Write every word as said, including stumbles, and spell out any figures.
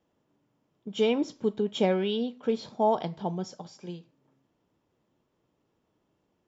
James Puthucheary Chris Ho and Thomas Oxley